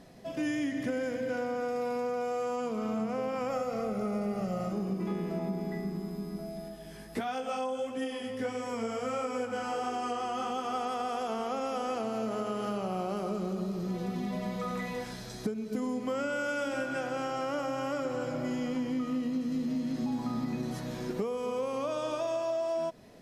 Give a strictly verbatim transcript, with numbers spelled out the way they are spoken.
Kalau dikenal tentu menangis. Oh